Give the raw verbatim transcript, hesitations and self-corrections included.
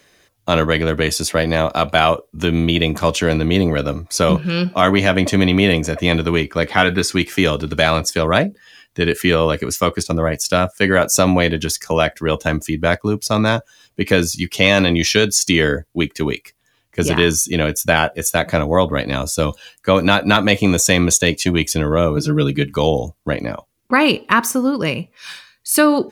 on a regular basis right now about the meeting culture and the meeting rhythm. So mm-hmm. are we having too many meetings at the end of the week? Like, how did this week feel? Did the balance feel right? Did it feel like it was focused on the right stuff? Figure out some way to just collect real-time feedback loops on that, because you can and you should steer week to week, because yeah. it is, you know, it's that, it's that kind of world right now. So go, not, not making the same mistake two weeks in a row is a really good goal right now. Right. Absolutely. So